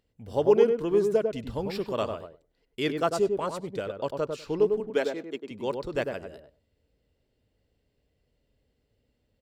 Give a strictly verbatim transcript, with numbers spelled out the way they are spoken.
ভবনের প্রবেশদ্বারটি ধ্বংস করা হয়। এর কাছে পাঁচ মিটার অর্থাৎ ষোলো ফুট ব্যাসের একটি গর্ত দেখা যায়।